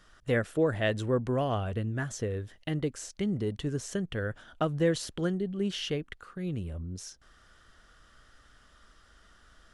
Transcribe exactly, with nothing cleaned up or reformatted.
Their foreheads were broad and massive, and extended to the center of their splendidly shaped craniums.